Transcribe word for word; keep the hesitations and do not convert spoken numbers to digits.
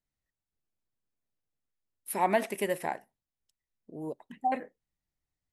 فعملت كده فعلا. واكتر